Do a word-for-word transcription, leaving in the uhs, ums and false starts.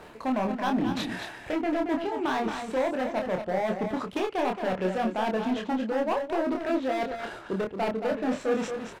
economicamente. Para entender um pouquinho mais sobre essa proposta e por que, que ela foi apresentada, a gente convidou o autor do projeto, o deputado defensor